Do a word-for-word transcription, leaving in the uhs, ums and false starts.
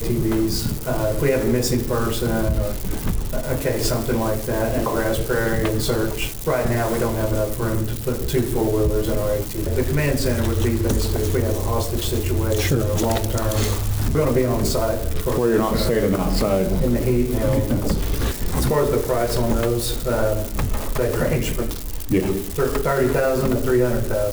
T Vs. Uh, if we have a missing person or a case, something like that, in Grass Prairie and search, right now we don't have enough room to put two four-wheelers in our A T V. The command center would be basically if we have a hostage situation sure. or long-term, we're going to be on site. For Where you're not standing outside. In the heat and elements. As far as the price on those, uh, they range from yeah. thirty thousand dollars to three hundred thousand